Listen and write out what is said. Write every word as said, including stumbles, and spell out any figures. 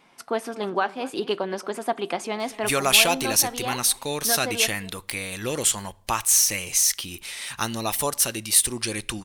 esos lenguajes y que conozco esas aplicaciones, pero Vi ho como él lasciati no la sabía, settimana no scorsa sabía. dicendo che loro sono pazzeschi, hanno la forza di distruggere tutto.